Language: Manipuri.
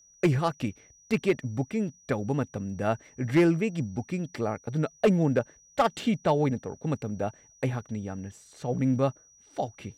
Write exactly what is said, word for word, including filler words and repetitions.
ꯑꯩꯍꯥꯛꯀꯤ ꯇꯤꯀꯦꯠ ꯕꯨꯀꯤꯡ ꯇꯧꯕ ꯃꯇꯝꯗ ꯔꯦꯜꯋꯦꯒꯤ ꯕꯨꯀꯤꯡ ꯀ꯭ꯂꯔꯛ ꯑꯗꯨꯅ ꯑꯩꯉꯣꯟꯗ ꯇꯥꯊꯤ-ꯇꯥꯑꯣꯏꯅ ꯇꯧꯔꯛꯄ ꯃꯇꯝꯗ ꯑꯩꯍꯥꯛꯅ ꯌꯥꯝꯅ ꯁꯥꯎꯅꯤꯡꯕ ꯐꯥꯎꯈꯤ ꯫